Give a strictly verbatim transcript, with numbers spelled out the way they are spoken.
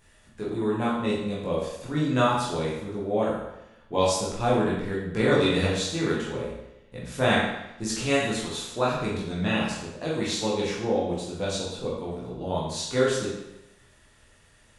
that we were not making above three knots way through the water, whilst the pirate appeared barely to have steerage way. In fact, his canvas was flapping to the mast with every sluggish roll which the vessel took over the long, scarcely